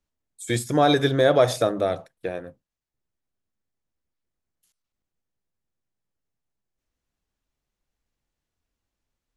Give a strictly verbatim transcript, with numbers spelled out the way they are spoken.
Suistimal edilmeye başlandı artık yani.